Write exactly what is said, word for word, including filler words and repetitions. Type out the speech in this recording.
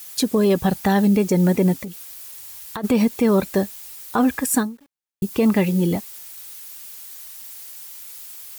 മരിച്ചുപോയ ഭർത്താവിൻ്റെ ജന്മദിനത്തിൽ അദ്ദേഹത്തെ ഓർത്ത് അവൾക്ക് സങ്കടം സഹിക്കാൻ കഴിഞ്ഞില്ല.